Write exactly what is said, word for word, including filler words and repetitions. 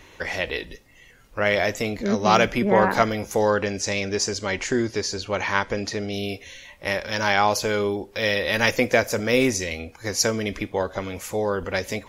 we're headed, right? I think mm-hmm. a lot of people yeah. are coming forward and saying, this is my truth, this is what happened to me. And, and I also, and I think that's amazing because so many people are coming forward, but I think